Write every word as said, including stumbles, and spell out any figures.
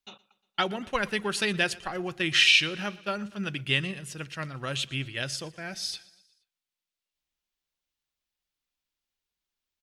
At one point, I think we're saying that's probably what they should have done from the beginning instead of trying to rush B V S so fast.